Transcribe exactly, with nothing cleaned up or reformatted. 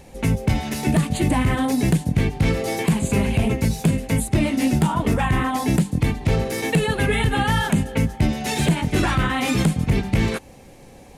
got you down. Has your head spinning all around. Feel the rhythm, chant the rhyme.